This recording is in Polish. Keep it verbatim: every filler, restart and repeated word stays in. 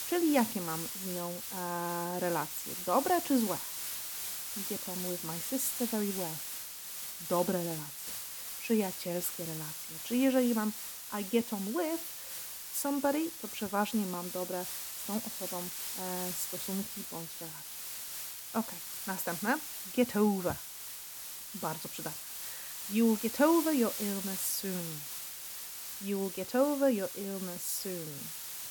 Czyli jakie mam z nią e, relacje? Dobre czy złe? Get on with my sister very well. Dobre relacje. Przyjacielskie relacje. Czyli jeżeli mam I get on with somebody, to przeważnie mam dobre z tą osobą e, stosunki bądź relacje. Ok, następne. Get over. Bardzo przydatne. You will get over your illness soon. You will get over your illness soon.